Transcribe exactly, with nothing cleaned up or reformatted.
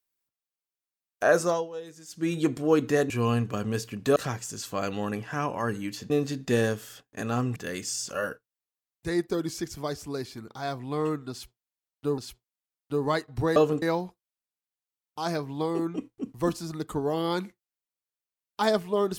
As always, it's me, your boy Dev, joined by Mister Dev Cox this fine morning. How are you today, Ninja Dev? And I'm Day Sir. Day thirty-six of isolation. I have learned the the, the right brain scale. I have learned verses in the Quran. I have learned